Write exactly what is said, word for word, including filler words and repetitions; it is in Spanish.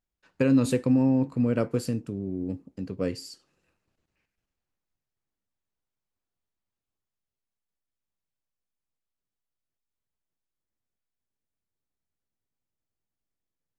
Pero no sé cómo, cómo era pues en tu, en tu país.